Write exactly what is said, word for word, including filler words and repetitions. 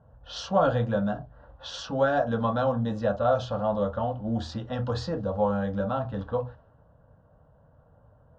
soit un règlement, soit le moment où le médiateur se rendra compte où c'est impossible d'avoir un règlement, en quel cas